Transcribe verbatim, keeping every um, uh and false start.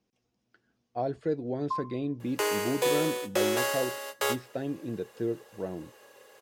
Alfred once again beat Buttram by knockout, this time in the third round.